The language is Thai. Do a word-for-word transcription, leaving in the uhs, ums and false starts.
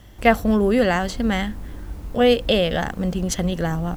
แกคงรู้อยู่แล้วใช่ไหมว่าเอกอะมันทิ้งฉันอีกแล้วอะ